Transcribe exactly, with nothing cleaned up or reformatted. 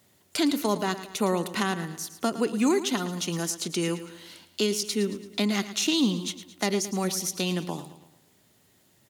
tend to fall back to our old patterns. But what you're challenging us to do is to enact change that is more sustainable.